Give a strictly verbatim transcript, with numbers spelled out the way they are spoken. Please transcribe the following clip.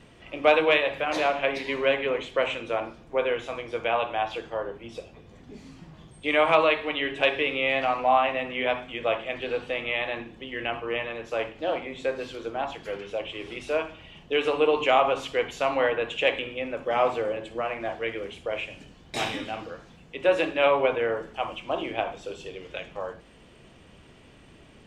And by the way, I found out how you do regular expressions on whether something's a valid MasterCard or Visa. Do you know how, like, when you're typing in online and you have you like enter the thing in and put your number in, and it's like, no, you said this was a MasterCard. This is actually a Visa. There's a little JavaScript somewhere that's checking in the browser, and it's running that regular expression on your number. It doesn't know whether how much money you have associated with that card.